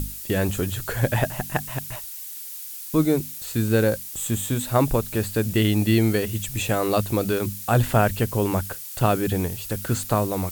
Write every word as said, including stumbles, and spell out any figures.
diyen çocuk. Bugün sizlere Süssüz Ham Podcast'te değindiğim ve hiçbir şey anlatmadığım alfa erkek olmak tabirini, işte kız tavlamak,